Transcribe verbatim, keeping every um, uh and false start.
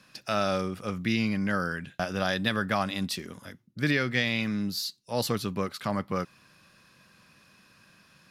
of of being a nerd uh, that I had never gone into, like video games, all sorts of books, comic books.